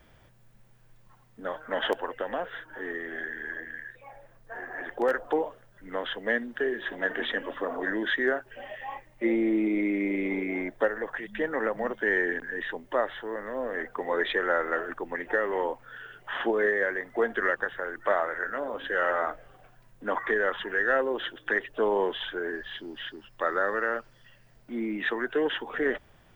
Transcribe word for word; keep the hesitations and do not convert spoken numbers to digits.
no, no soportó más eh, el cuerpo, no su mente, su mente siempre fue muy lúcida. Y para los cristianos la muerte es un paso, ¿no? Como decía la, la, el comunicado, fue al encuentro de la casa del Padre, ¿no? O sea, nos queda su legado, sus textos, eh, sus, sus palabras y sobre todo su gesto.